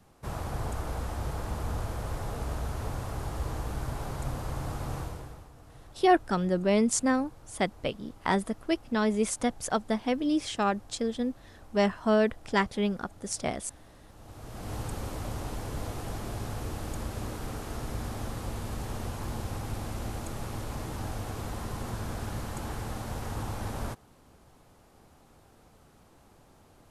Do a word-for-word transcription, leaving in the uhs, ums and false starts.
Here come the bairns now, said Peggy, as the quick, noisy steps of the heavily shod children were heard clattering up the stairs.